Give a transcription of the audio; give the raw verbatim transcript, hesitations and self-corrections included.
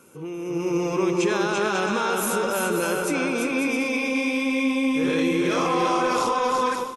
نورك مسألتي